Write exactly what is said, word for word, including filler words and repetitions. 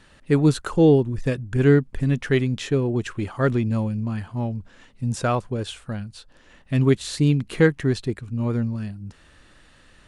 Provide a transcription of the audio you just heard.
It was cold with that bitter, penetrating chill which we hardly know in my home in southwest France, and which seemed characteristic of northern lands.